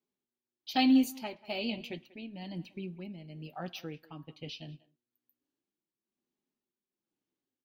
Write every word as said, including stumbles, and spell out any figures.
Chinese Taipei entered three men and three women in the archery competition.